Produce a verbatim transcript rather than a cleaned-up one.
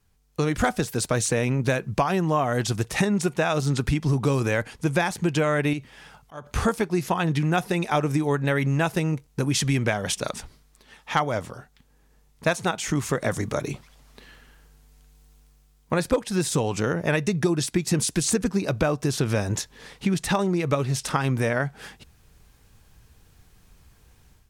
Let me preface this by saying that by and large, of the tens of thousands of people who go there, the vast majority are perfectly fine and do nothing out of the ordinary, nothing that we should be embarrassed of. However, that's not true for everybody. When I spoke to this soldier, and I did go to speak to him specifically about this event, he was telling me about his time there.